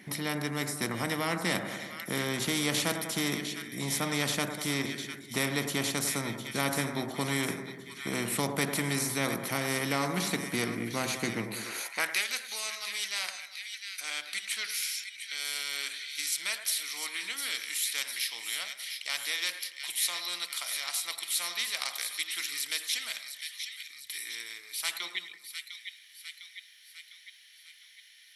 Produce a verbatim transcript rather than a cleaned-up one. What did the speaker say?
Nitelendirmek isterim. Hani vardı ya e, şey yaşat ki insanı yaşat ki devlet yaşasın. Zaten bu konuyu e, sohbetimizde ele almıştık bir başka gün. Yani devlet bu anlamıyla e, bir tür e, hizmet rolünü mü üstlenmiş oluyor? Yani devlet kutsallığını aslında kutsal değil de bir tür hizmetçi mi? E, sanki o gün